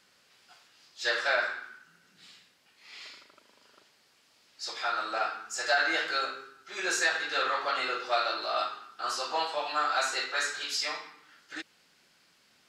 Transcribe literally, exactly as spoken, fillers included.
Chers frères, subhanallah, c'est-à-dire que plus le serviteur reconnaît le droit d'Allah en se conformant à ses prescriptions,